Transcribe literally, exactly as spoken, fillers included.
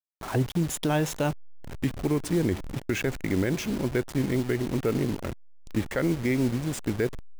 Dienstleister? Ich produziere nicht. Ich beschäftige Menschen und setze sie in irgendwelchen Unternehmen ein. Ich kann gegen dieses Gesetz